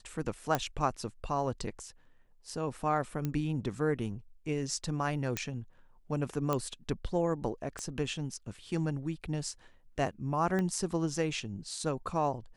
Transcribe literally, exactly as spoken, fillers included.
for the flesh-pots of politics, so far from being diverting, is, to my notion, one of the most deplorable exhibitions of human weakness that modern civilization, so called,